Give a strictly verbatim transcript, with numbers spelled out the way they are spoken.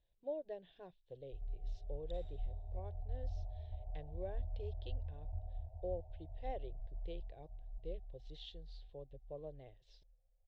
More than half the ladies already had partners and were taking up or preparing to take up their positions for the Polonaise.